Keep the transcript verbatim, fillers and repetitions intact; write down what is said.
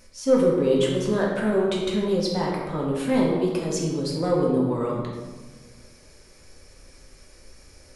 Silverbridge was not prone to turn his back upon a friend because he was low in the world.